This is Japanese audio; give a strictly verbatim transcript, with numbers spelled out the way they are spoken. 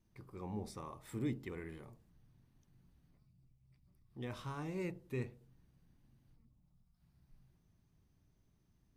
曲がもうさ古いって言われるじゃん。いや早えって。